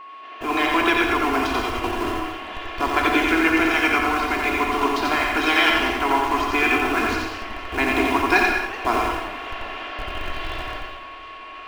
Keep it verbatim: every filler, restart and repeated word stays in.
এবং একই টাইপের ডকুমেন্টস তো আপনাকে ডিফারেন্ট ডিফারেন্ট জায়গায় ডকুমেন্টস মেনটেন করতে হচ্ছে না, একটা জায়গায় আপনি একটা ওয়ার্কফোর্স দিয়ে ডকুমেন্টস মেনটেন করতে পারেন।